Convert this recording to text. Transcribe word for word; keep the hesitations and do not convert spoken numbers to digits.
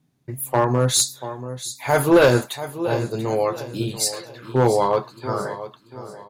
Farmers have lived on the north east throughout time.